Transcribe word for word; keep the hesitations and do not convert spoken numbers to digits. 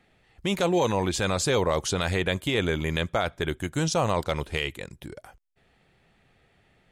minkä luonnollisena seurauksena heidän kielellinen päättelykykynsä on alkanut heikentyä.